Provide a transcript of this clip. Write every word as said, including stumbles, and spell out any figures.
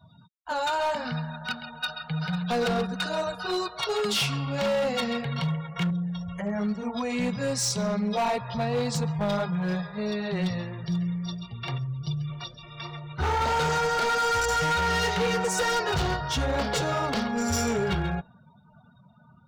I, I love the colorful clothes you wear, and the way the sunlight plays upon her hair. I hear the sound of a gentle word